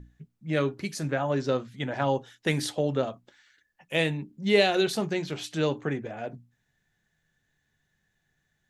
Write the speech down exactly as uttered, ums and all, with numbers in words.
you know, peaks and valleys of, you know, how things hold up. And yeah, there's some things are still pretty bad.